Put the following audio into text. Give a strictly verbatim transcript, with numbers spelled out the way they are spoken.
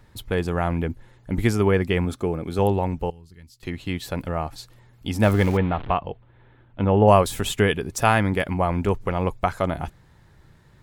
players around him. And because of the way the game was going, it was all long balls against two huge centre-halves. He's never going to win that battle. And although I was frustrated at the time and getting wound up, when I look back on it, I